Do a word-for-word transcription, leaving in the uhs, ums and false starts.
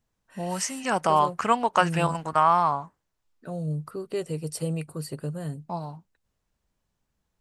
오, 신기하다. 그래서, 그런 것까지 음, 배우는구나. 어, 그게 되게 재밌고 지금은. 어,